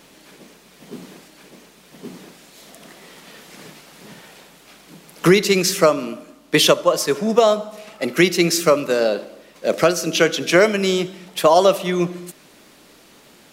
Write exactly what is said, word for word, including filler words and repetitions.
Greetings from Bishop Bosse Huber, and greetings from the uh, Protestant Church in Germany to all of you.